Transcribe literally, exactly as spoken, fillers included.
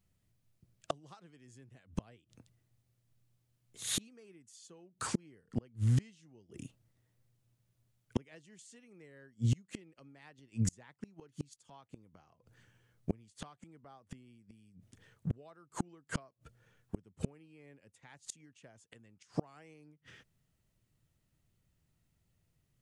a lot of it is in that bite. He made it so clear, like visually. Like as you're sitting there, you can imagine exactly what he's talking about. When he's talking about the the water cooler cup with the pointy end attached to your chest and then trying